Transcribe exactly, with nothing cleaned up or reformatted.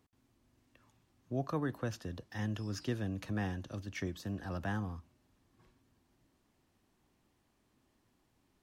Walker requested and was given command of the troops in Alabama.